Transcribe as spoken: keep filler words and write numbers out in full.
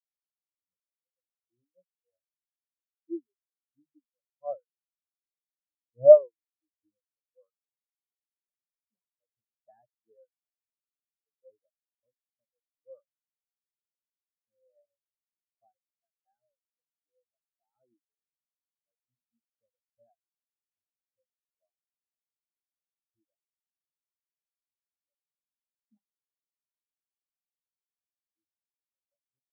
No. That's where the way that most of it works, and finding that balance of where that value is, like you said it best, to that.